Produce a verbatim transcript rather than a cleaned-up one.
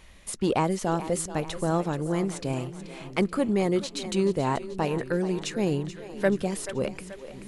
be at his office by twelve on Wednesday, and could manage to do that by an early train from Guestwick.